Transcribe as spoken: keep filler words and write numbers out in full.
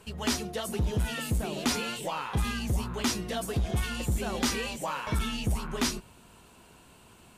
When you W E Z, wow. Easy when you W E Z, wow. Easy when you